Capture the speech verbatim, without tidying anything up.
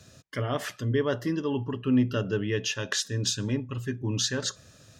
Kraft també va tindre l'oportunitat de viatjar extensament per fer concerts.